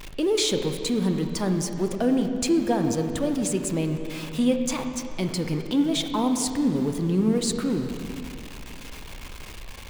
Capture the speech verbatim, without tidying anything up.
In a ship of two hundred tons with only two guns and twenty-six men, he attacked and took an English armed schooner with numerous crew.